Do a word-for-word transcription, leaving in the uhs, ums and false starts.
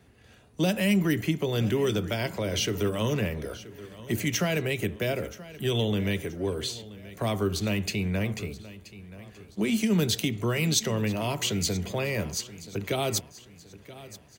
Let angry people endure the backlash of their own anger. If you try to make it better, you'll only make it worse. Proverbs nineteen nineteen. We humans keep brainstorming options and plans, but God's